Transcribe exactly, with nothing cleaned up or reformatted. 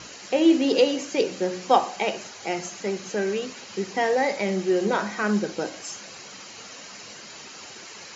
A V A said the fog acts as sensory repellent and will not harm the birds.